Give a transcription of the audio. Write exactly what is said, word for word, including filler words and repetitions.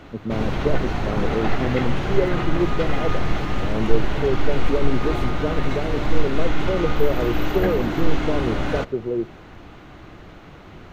met mijn graphics van de en met een C R M to Ben Alba. And of course, thanks to our musicians, Jonathan Dynasty and Mike Coleman for our score and theme song respectively.